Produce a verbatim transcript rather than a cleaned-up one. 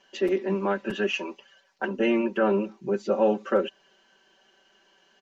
in my position and being done with the whole process.